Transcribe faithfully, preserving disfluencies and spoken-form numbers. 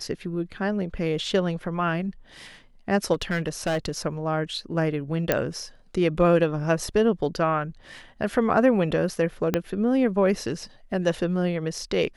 if you would kindly pay a shilling for mine." Ansel turned aside to some large lighted windows, the abode of a hospitable dawn, and from other windows there floated familiar voices and the familiar mistake